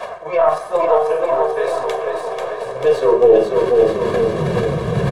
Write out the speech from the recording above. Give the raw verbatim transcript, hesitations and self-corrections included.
We are still miserable, miserable, miserable.